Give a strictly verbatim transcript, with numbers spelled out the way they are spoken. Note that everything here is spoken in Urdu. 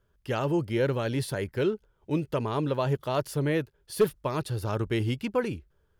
کیا وہ گیئر والی سائیکل ان تمام لواحقات سمیت صرف پانچ ہزار روپے ہی کی پڑی؟